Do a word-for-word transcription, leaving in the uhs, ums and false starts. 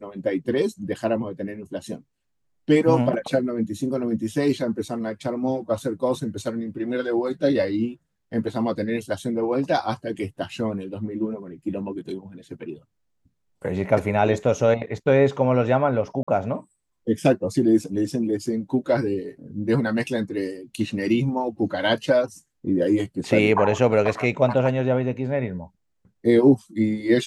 noventa y tres dejáramos de tener inflación. Pero uh-huh. para echar noventa y cinco, noventa y seis ya empezaron a echar moco, a hacer cosas, empezaron a imprimir de vuelta y ahí empezamos a tener inflación de vuelta hasta que estalló en el dos mil uno con el quilombo que tuvimos en ese periodo. Pero sí que al final esto, so, esto es como los llaman los cucas, ¿no? Exacto, sí, le dicen, le dicen, le dicen cucas de, de una mezcla entre kirchnerismo, cucarachas, y de ahí es que... Sí, sale. Por eso, pero que es que ¿cuántos años lleváis de kirchnerismo? Eh, uf, y ellos